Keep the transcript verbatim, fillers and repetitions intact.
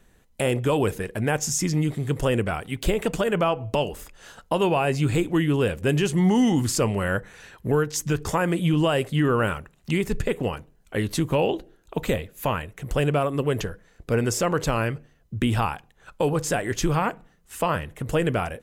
and go with it. And that's the season you can complain about. You can't complain about both. Otherwise, you hate where you live. Then just move somewhere where it's the climate you like year round. You get to pick one. Are you too cold? Okay, fine. Complain about it in the winter. But in the summertime, be hot. Oh, what's that? You're too hot? Fine. Complain about it.